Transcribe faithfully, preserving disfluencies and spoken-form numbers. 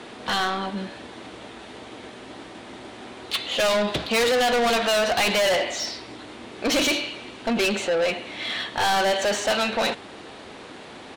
Um, so here's another one of those I did it's. I'm being silly. Uh, that's a seven point